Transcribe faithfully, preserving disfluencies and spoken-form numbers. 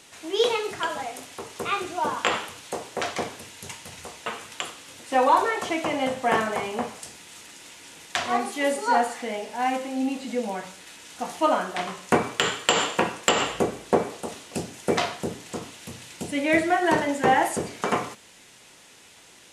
Read and color and draw. So while my chicken is browning, I'm just zesting. I think you need to do more. Go full on, buddy. So here's my lemon zest.